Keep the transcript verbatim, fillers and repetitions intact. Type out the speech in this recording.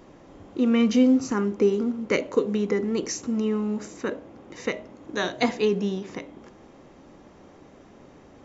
imagine something that could be the next new fad fad the F A D fad